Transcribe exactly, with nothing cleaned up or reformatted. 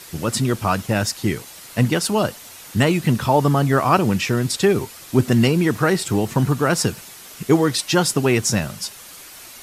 what's in your podcast queue. And guess what? Now you can call them on your auto insurance too with the Name Your Price tool from Progressive. It works just the way it sounds.